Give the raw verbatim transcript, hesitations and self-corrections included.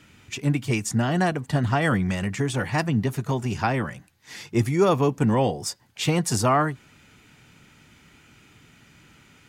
which indicates nine out of ten hiring managers are having difficulty hiring. If you have open roles, chances are